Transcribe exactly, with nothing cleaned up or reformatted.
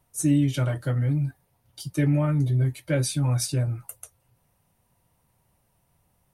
tige dans la commune, qui témoigne d'une occupation ancienne.